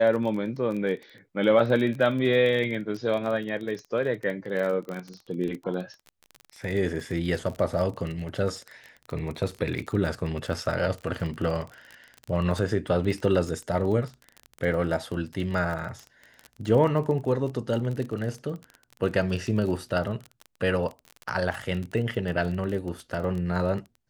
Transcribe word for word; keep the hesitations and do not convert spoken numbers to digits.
llegar un momento donde no le va a salir tan bien, entonces van a dañar la historia que han creado con esas películas. Sí, sí, sí, y eso ha pasado con muchas, con muchas películas, con muchas sagas, por ejemplo, bueno, no sé si tú has visto las de Star Wars, pero las últimas, yo no concuerdo totalmente con esto, porque a mí sí me gustaron, pero a la gente en general no le gustaron nada